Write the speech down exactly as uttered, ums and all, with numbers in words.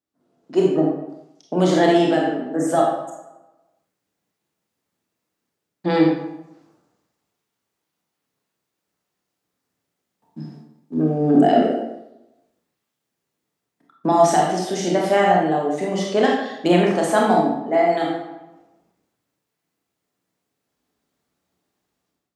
جدًا، ومش غريبة ب بالضبط. إمم. إمم، ما هو ساعات السوشي ده فعلًا لو في مشكلة بيعمل تسمُّم، لإن